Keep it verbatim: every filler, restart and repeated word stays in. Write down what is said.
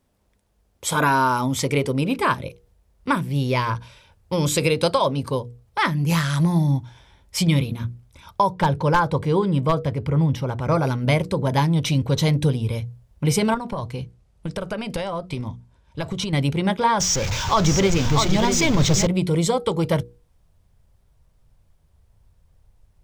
Sarà un segreto militare. Ma via, un segreto atomico. Andiamo. Signorina, ho calcolato che ogni volta che pronuncio la parola Lamberto guadagno cinquecento lire. Le sembrano poche? Il trattamento è ottimo. La cucina è di prima classe. Oggi, per esempio, il signor Anselmo ci ha servito risotto coi tartuffi.